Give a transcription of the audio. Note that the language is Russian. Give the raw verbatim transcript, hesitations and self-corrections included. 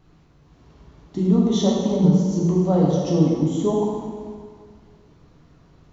ты любишь афину забываешь джой усек